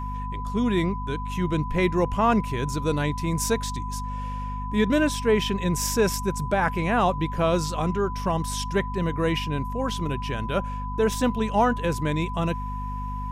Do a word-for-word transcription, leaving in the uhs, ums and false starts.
including the Cuban Pedro Pan kids of the nineteen sixties. The administration insists it's backing out because under Trump's strict immigration enforcement agenda, there simply aren't as many unaccompanied